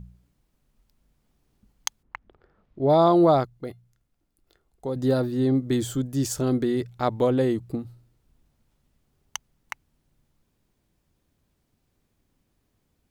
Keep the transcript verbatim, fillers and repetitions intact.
Wa wakpe kodia vie besu disan be abole ikun.